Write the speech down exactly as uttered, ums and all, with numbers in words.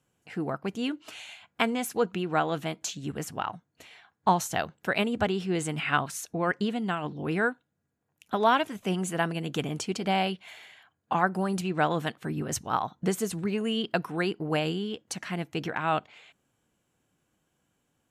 who work with you, and this would be relevant to you as well. Also, for anybody who is in-house or even not a lawyer, a lot of the things that I'm going to get into today are going to be relevant for you as well. This is really a great way to kind of figure out